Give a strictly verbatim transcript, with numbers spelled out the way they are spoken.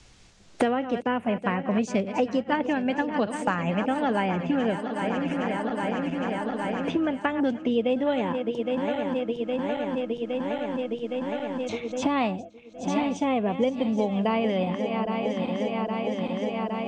จะว่ากีตาร์ไฟฟ้าก็ไม่เฉยไอ้กีตาร์ที่มันไม่ต้องกดสายไม่ต้องอะไรอ่ะที่มันแบบที่มันตั้งดนตรีได้ด้วยอ่ะใช่ใช่ใช่แบบเล่นเป็นวงได้เลยอ่ะได้เลยได้เลยได้เลย